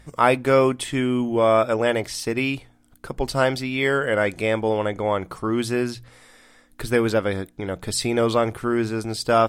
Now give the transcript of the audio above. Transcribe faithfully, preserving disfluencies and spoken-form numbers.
I go to uh, Atlantic City a couple times a year, and I gamble when I go on cruises because they always have a, you know casinos on cruises and stuff.